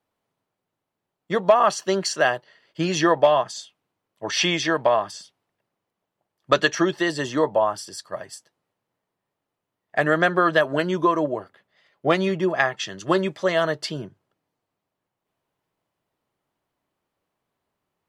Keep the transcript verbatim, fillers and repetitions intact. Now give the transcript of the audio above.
Your boss thinks that he's your boss or she's your boss. But the truth is, is your boss is Christ. And remember that when you go to work, when you do actions, when you play on a team,